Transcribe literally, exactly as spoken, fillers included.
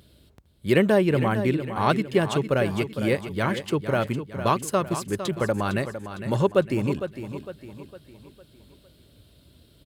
இரண்டாயிரம் ஆண்டில் ஆதித்யா சோப்ரா இயக்கிய யாஷ் சோப்ராவின் பாக்ஸ் ஆஃபிஸ் வெற்றிப் படமான மொஹப்பத்தேனில்